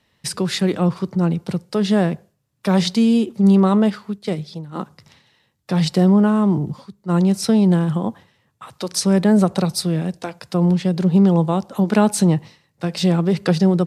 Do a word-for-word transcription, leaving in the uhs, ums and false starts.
zkoušeli a ochutnali, protože každý vnímáme chutě jinak. Každému nám chutná něco jiného a to, co jeden zatracuje, tak to může druhý milovat a obráceně. Takže já bych každému